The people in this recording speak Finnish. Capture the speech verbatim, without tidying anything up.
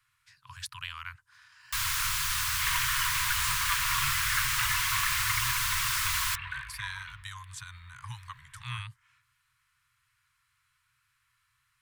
ohi studioiden. Se Beyoncén Homecoming Tour. Mm.